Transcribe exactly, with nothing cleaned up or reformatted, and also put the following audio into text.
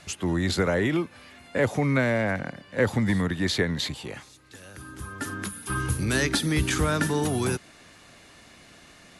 του Ισραήλ έχουν, έχουν δημιουργήσει ανησυχία.